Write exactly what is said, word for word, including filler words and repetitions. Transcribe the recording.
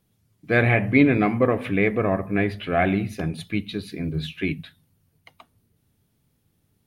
There had been a number of Labour organised rallies and speeches in the street.